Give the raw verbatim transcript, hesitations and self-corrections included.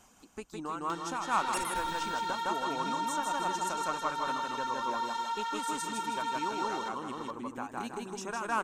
Pechino annunciato per la vicina da fuori non sarà necessario fare fare una candidatura e questo significa che ora, ad ogni probabilità, ricominceranno